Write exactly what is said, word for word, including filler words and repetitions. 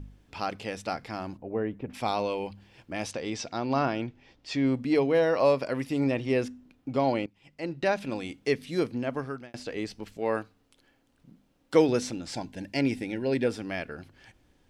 podcast dot com, where you could follow Master Ace online to be aware of everything that he has going. And definitely, if you have never heard Master Ace before, go listen to something, anything. It really doesn't matter.